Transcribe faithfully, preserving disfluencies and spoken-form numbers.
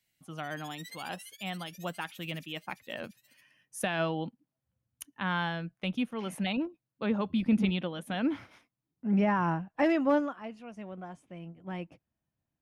are annoying to us and like what's actually going to be effective. So um, thank you for listening. We hope you continue to listen. Yeah. I mean, one, I just want to say one last thing. Like,